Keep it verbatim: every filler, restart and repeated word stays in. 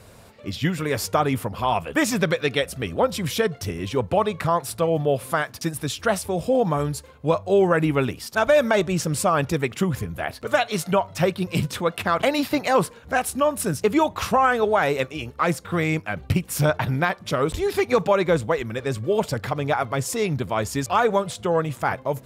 It's usually a study from Harvard. This is the bit that gets me. Once you've shed tears, your body can't store more fat since the stressful hormones were already released. Now, there may be some scientific truth in that, but that is not taking into account anything else. That's nonsense. If you're crying away and eating ice cream and pizza and nachos, do you think your body goes, wait a minute, there's water coming out of my seeing devices, I won't store any fat? Of